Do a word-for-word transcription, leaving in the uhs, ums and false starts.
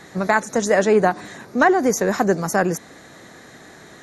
ما بيعطي تجزئة جيدة، ما الذي سيحدد مسار